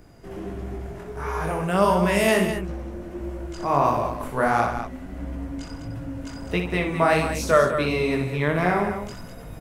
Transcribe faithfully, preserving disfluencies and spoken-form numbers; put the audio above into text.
I don't know, man. Oh, crap. Think they might start being in here now?